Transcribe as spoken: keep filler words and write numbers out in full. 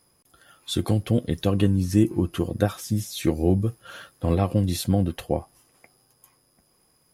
Ce canton est organisé autour d'Arcis-sur-Aube dans l'arrondissement de Troyes.